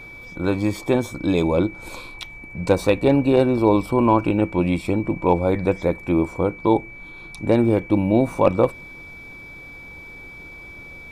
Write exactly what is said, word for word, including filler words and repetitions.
resistance level. The second gear is also not in a position to provide the tractive effort, so then we have to move for the